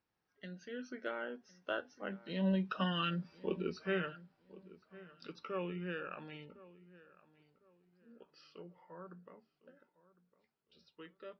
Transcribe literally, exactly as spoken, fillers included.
And seriously, guys, that's like the only con for this hair. It's curly hair. I mean, what's so hard about that? Just wake up